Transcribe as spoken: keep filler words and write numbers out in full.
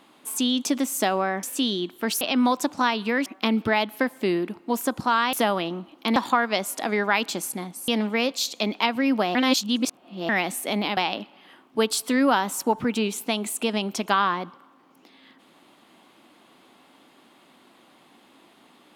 seed to the sower, seed for seed, and multiply your and bread for food, will supply sowing and the harvest of your righteousness, be enriched in every way, and I should be generous in every way, which through us will produce thanksgiving to God.